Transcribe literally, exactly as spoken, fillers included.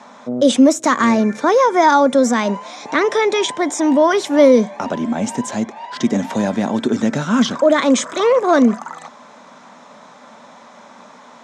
Ich müsste ein Feuerwehrauto sein. Dann könnte ich spritzen, wo ich will. Aber die meiste Zeit steht ein Feuerwehrauto in der Garage. Oder ein Springbrunnen.